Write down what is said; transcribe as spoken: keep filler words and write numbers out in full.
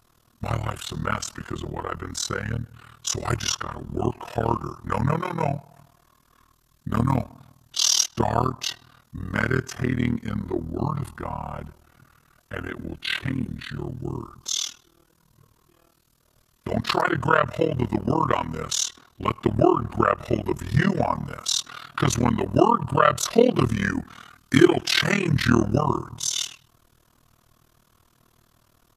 My life's a mess because of what I've been saying, so I just gotta work harder. No, no, no, no. No, no. Start meditating in the Word of God, and it will change your words. Don't try to grab hold of the Word on this. Let the Word grab hold of you on this. Because when the Word grabs hold of you, it'll change your words.